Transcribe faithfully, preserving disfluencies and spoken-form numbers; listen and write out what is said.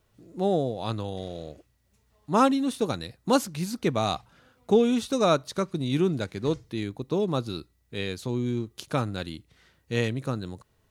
もうあの周りの人がねまず気づけばこういう人が近くにいるんだけどっていうことをまず、えー、そういう機関なり、えー、みかんでも